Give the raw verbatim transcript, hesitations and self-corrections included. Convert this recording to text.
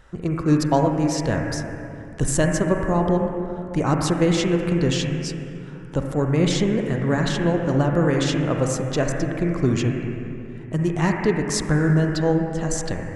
includes all of these steps: the sense of a problem, the observation of conditions, the formation and rational elaboration of a suggested conclusion, and the active experimental testing.